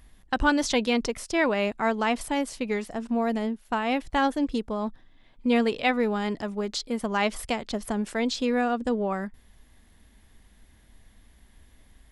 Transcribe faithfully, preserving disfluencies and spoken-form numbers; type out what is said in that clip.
Upon this gigantic stairway are life-size figures of more than five thousand people, nearly every one of which is a life sketch of some French hero of the war.